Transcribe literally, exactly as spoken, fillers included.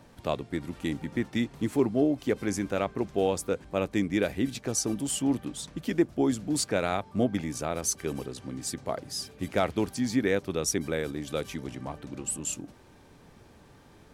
O deputado Pedro Kemp, P T, informou que apresentará proposta para atender a reivindicação dos surdos e que depois buscará mobilizar as câmaras municipais. Ricardo Ortiz, direto da Assembleia Legislativa de Mato Grosso do Sul.